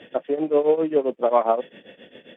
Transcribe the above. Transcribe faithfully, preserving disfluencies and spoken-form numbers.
está haciendo hoy o los trabajadores